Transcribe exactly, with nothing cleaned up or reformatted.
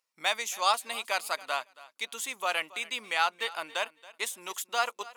ਮੈਂ ਵਿਸ਼ਵਾਸ ਨਹੀਂ ਕਰ ਸਕਦਾ ਕਿ ਤੁਸੀਂ ਵਾਰੰਟੀ ਦੀ ਮਿਆਦ ਦੇ ਅੰਦਰ ਇਸ ਨੁਕਸਦਾਰ